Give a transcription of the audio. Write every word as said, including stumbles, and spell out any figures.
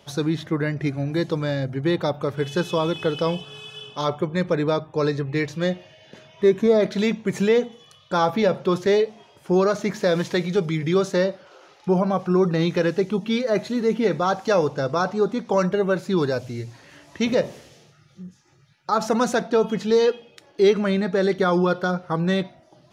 सभी स्टूडेंट ठीक होंगे। तो मैं विवेक आपका फिर से स्वागत करता हूं आपके अपने परिवार कॉलेज अपडेट्स में। देखिए एक्चुअली पिछले काफ़ी हफ्तों से फोर और सिक्स सेमेस्टर की जो वीडियोस है वो हम अपलोड नहीं कर रहे थे, क्योंकि एक्चुअली देखिए बात क्या होता है, बात ये होती है कंट्रोवर्सी हो जाती है। ठीक है, आप समझ सकते हो पिछले एक महीने पहले क्या हुआ था। हमने